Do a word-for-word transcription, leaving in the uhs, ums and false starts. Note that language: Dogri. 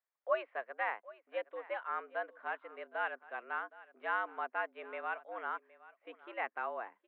होई सकदा ऐ जे तुसें आमदन खर्च निर्धारत करना जां मता जिम्मेवार होना सिक्खी लैता होऐ।